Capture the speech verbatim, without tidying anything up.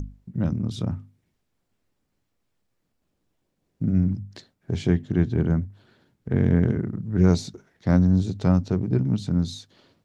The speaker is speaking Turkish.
yanınıza. Hmm, teşekkür ederim. Ee, biraz kendinizi tanıtabilir misiniz?